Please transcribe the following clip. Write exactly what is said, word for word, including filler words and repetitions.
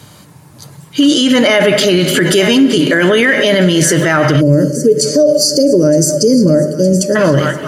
He even advocated forgiving the earlier enemies of Valdemar, which helped stabilize Denmark internally.